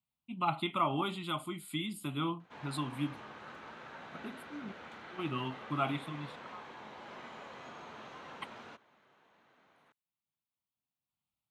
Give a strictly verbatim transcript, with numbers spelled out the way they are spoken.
Embarquei pra hoje, já fui e fiz, entendeu? Resolvido. Até que foi, não. Com o nariz todo.